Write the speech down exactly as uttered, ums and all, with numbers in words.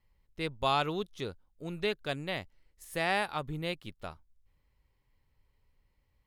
ते बारूद च उं'दे कन्नै सैह्-अभिनय कीता।